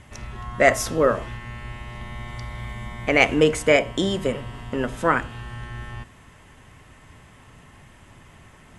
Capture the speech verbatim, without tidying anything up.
that swirl, and that makes that even in the front.